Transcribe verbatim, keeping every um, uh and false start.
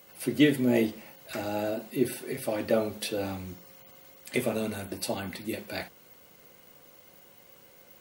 Forgive me uh, if if I don't um, if I don't have the time to get back.